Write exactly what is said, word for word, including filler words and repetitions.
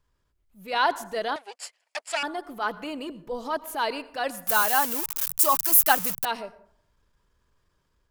ਵਿਆਜ ਦਰਾਂ ਵਿੱਚ ਅਚਾਨਕ ਵਾਧੇ ਨੇ ਬਹੁਤ ਸਾਰੇ ਕਰਜ਼ਦਾਰਾਂ ਨੂੰ ਚੌਕਸ ਕਰ ਦਿੱਤਾ ਹੈ।